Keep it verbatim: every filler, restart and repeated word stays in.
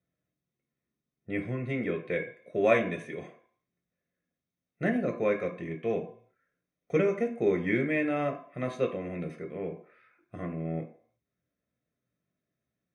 日本人形って怖いんですよ。何が怖いかっていうと、これは結構有名な話だと思うんですけど、あの、